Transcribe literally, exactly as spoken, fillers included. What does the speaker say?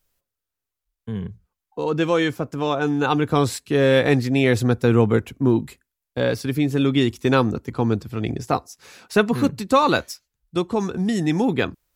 Mm. Och det var ju för att det var en amerikansk eh, engineer som hette Robert Moog. Eh, så det finns en logik till namnet, det kommer inte från ingenstans. Sen på mm. sjuttiotalet, då kom Minimogen.